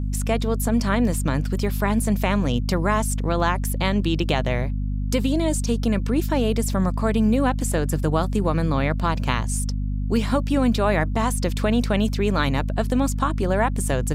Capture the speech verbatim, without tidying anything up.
scheduled some time this month with your friends and family to rest, relax, and be together. Davina is taking a brief hiatus from recording new episodes of the Wealthy Woman Lawyer podcast. We hope you enjoy our best of twenty twenty-three lineup of the most popular episodes of